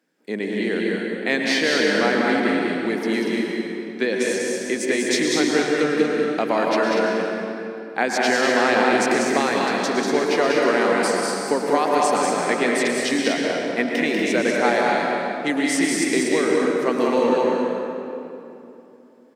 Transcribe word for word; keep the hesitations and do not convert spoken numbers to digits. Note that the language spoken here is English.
in a year and sharing my reading with you. This is day two hundred thirty of our journey, as Jeremiah is confined to the courtyard grounds for prophesying against Judah and King Zedekiah. He receives a word from the Lord.